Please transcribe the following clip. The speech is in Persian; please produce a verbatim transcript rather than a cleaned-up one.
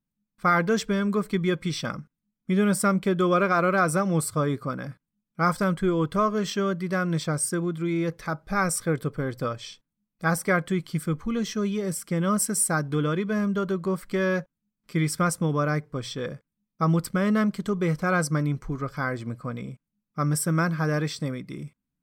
فرداش بهم گفت که بیا پیشم. میدونستم که دوباره قراره ازم عذرخواهی کنه. رفتم توی اتاقش و دیدم نشسته بود روی یه تپه از خرت و پرتاش. دست کرد توی کیف پولش و یه اسکناس صد دلاری بهم داد و گفت که کریسمس مبارک باشه و مطمئنم که تو بهتر از من این پول رو خرج میکنی و مثل من هدرش نمیدی.